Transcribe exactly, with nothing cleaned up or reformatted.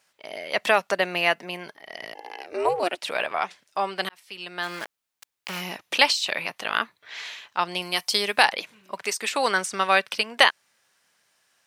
Jag pratade med min eh, mor, tror jag det var, om den här filmen eh, Pleasure heter det, va? Av Ninja Tyrberg. Och diskussionen som har varit kring den.